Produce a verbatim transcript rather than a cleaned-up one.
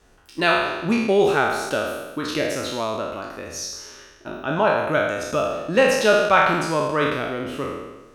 Now, we all have stuff which gets us riled up like this. I might regret this, but let's jump back into our breakout rooms for